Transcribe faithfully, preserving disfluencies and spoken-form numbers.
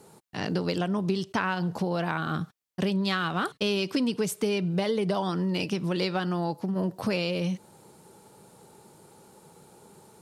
eh, dove la nobiltà ancora regnava, e quindi queste belle donne che volevano comunque